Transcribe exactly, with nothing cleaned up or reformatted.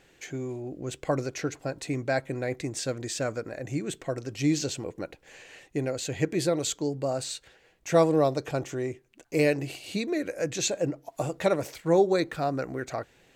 who was part of the church plant team back in nineteen seventy-seven, and he was part of the Jesus movement. You know, so hippies on a school bus, traveling around the country, and he made a, just an, a kind of a throwaway comment when we were talking.